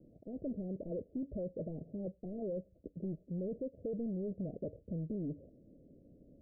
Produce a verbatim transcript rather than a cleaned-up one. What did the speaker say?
Oftentimes, I would see posts about how biased these major cable news networks can be.